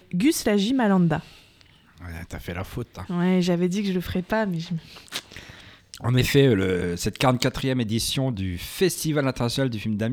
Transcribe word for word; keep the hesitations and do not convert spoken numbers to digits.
Gus Laji-Malanda. Ouais, t'as fait la faute. Hein. Ouais, j'avais dit que je le ferais pas, mais... Je... En effet, le, cette quarante-quatrième édition du Festival international du film d'Amiens